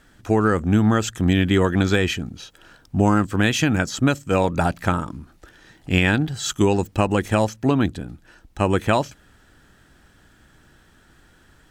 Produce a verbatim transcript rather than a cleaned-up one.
supporter of numerous community organizations. More information at smithville dot com. And School of Public Health Bloomington. Public health